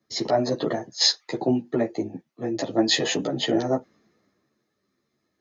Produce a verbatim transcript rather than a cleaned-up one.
Participants aturats que completin la intervenció subvencionada